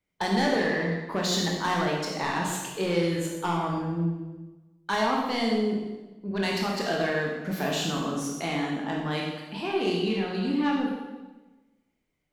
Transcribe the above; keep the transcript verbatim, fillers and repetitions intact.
Another question I like to ask is, um, I often, when I talk to other professionals and I'm like, hey, you know, you have